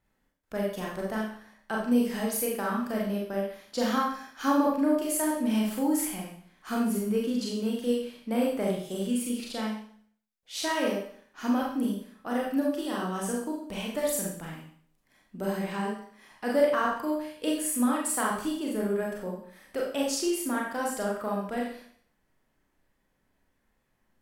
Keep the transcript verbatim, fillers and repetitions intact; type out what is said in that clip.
پر کیا پتہ اپنے گھر سے کام کرنے پر، جہاں ہم اپنوں کے ساتھ محفوظ ہیں، ہم زندگی جینے کے نئے طریقے ہی سیکھ جائیں۔ شاید ہم اپنی اور اپنوں کی آوازوں کو بہتر سن پائیں۔ بہرحال، اگر آپ کو ایک اسمارٹ ساتھی کی ضرورت ہو تو H T smart cost dot com پر